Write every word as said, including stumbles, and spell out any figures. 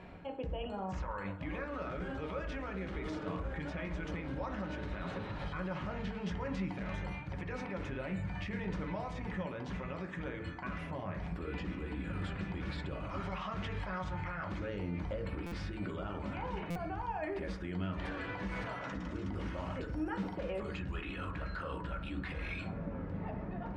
Everything. Oh. Sorry. You now know the Virgin Radio Big Start contains between one hundred thousand and one hundred twenty thousand. If it doesn't go today, tune in for Martin Collins for another clue at five. Virgin Radio's Big Start. Over one hundred thousand pounds. Playing every single hour. Yes, I know. Guess the amount and win the lot. It's massive. Virgin Radio dot co dot U K